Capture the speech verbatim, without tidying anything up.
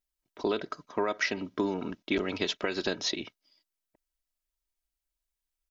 Political corruption boomed during his presidency.